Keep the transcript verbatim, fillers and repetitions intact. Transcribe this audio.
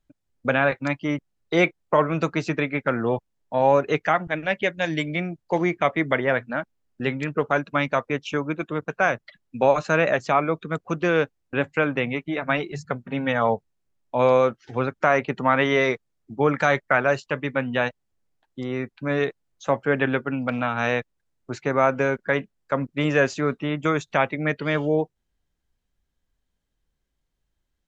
बनाए रखना कि एक प्रॉब्लम तो किसी तरीके कर लो। और एक काम करना कि अपना लिंक्डइन को भी काफी बढ़िया रखना। लिंक्डइन प्रोफाइल तुम्हारी काफी अच्छी होगी तो तुम्हें पता है बहुत सारे एचआर लोग तुम्हें खुद रेफरल देंगे कि हमारी इस कंपनी में आओ। और हो सकता है कि तुम्हारे ये गोल का एक पहला स्टेप भी बन जाए कि तुम्हें सॉफ्टवेयर डेवलपमेंट बनना है। उसके बाद कई कंपनीज ऐसी होती हैं जो स्टार्टिंग में तुम्हें वो